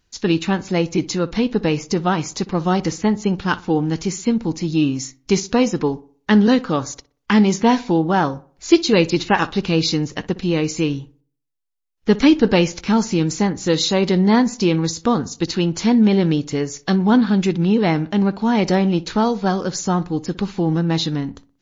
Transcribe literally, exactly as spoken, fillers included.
successfully translated to a paper-based device to provide a sensing platform that is simple to use, disposable, and low cost, and is therefore well situated for applications at the P O C. The paper-based calcium sensor showed a Nernstian response between ten millimeters and one hundred millimeters and required only twelve milliliters of sample to perform a measurement.